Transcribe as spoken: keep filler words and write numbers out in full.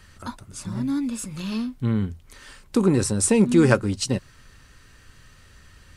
あったんですね。そうなんですね、うん、特にですねせんきゅうひゃくいちねん、